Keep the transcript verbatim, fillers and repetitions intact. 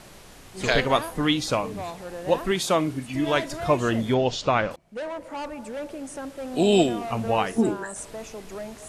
So okay. Pick about three songs. What three songs would you like to cover in your style? They were probably drinking something. Ooh, you know, and why? Uh, special drinks